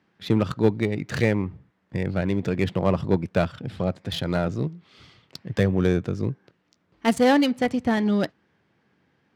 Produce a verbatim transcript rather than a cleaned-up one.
מבקשים לחגוג איתכם, ואני מתרגש נורא לחגוג איתך, אפרת, את השנה הזו, את היום הולדת הזו. אז היום נמצאת איתנו